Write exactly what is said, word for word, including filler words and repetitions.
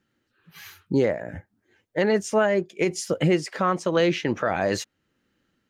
Yeah. And it's like, it's his consolation prize